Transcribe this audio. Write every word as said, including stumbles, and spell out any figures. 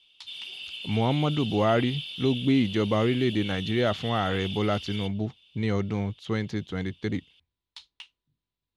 Muhammadu Buhari ló gbé ìjọba orílẹ̀-èdè Nàìjíríà fún Ààrẹ Bọ́lá Tinubu ní ọdún twenty twenty-three.